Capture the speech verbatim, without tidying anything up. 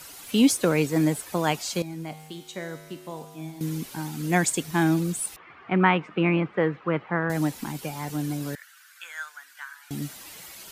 few stories in this collection that feature people in um, nursing homes and my experiences with her and with my dad when they were ill and dying.